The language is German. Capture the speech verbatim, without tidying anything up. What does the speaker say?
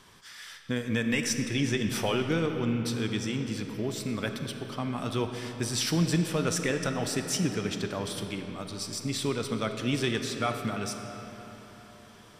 In der nächsten Krise in Folge und wir sehen diese großen Rettungsprogramme, also es ist schon sinnvoll, das Geld dann auch sehr zielgerichtet auszugeben. Also es ist nicht so, dass man sagt, Krise, jetzt werfen wir alles